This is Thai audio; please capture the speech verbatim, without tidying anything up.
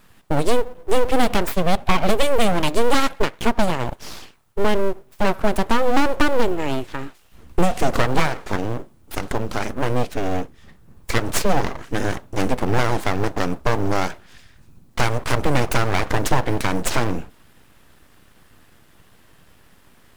โหยิ่งยิ่งพินัยกรรมชีวิตและ living will นะยิ่งยากหนักเข้าไปใหญ่มันเราควรจะต้องเริ่มต้นยังไงคะนี่คือความยากของสังคมไทยว่านี่คือความเชื่อนะฮะอย่างที่ผมเล่าให้ฟังเมื่อตอนต้นว่าการทำพินัยกรรมหลายการเชื่อเป็นการชั่ง